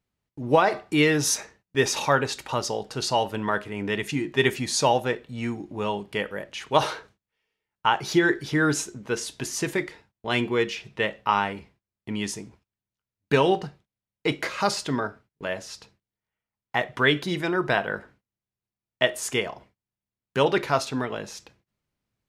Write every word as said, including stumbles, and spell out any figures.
What is this hardest puzzle to solve in marketing that if you that if you solve it, you will get rich? Well, uh, here here's the specific language that I am using. Build a customer list at break even or better at scale. Build a customer list